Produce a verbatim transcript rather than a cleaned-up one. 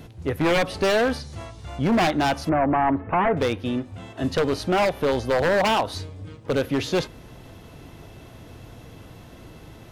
If you're upstairs, you might not smell Mom's pie baking until the smell fills the whole house. But if your sister